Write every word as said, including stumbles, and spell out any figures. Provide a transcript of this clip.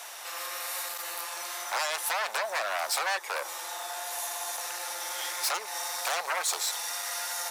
Well, fine, don't run around. So I could. See? Damn horses.